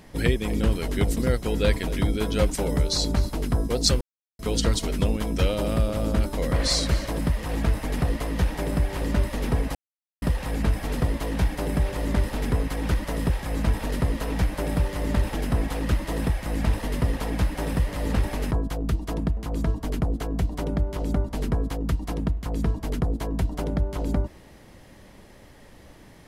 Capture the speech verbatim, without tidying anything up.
Hating know the good miracle that can do the job for us. But some goal starts with knowing the chorus.